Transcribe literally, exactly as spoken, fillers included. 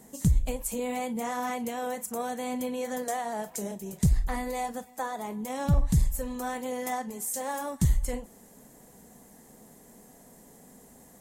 It's here and now, I know it's more than any other love could be. I never thought I'd know someone who loved me so. Turn